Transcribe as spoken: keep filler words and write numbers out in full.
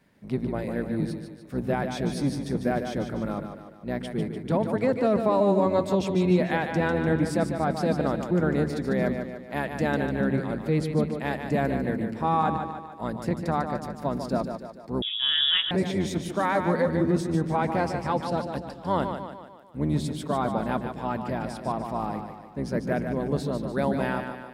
give you my interviews for that show, season two of that show coming up next week. Don't forget, though, to follow along on social media at Down and Nerdy seven five seven on Twitter and Instagram, at Down and Nerdy on Facebook, at Down and Nerdy Pod on TikTok. Got some fun stuff. Make sure you subscribe wherever you listen to your podcast. It helps out a ton when you subscribe on Apple Podcasts, Spotify, things like that. If you want to listen on the Realm app,